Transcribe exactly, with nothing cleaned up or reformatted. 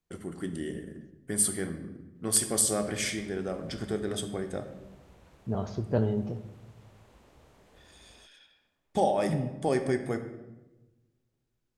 Liverpool, quindi penso che non si possa prescindere da un giocatore della sua qualità. No, assolutamente. Poi, Mm. poi, poi, poi,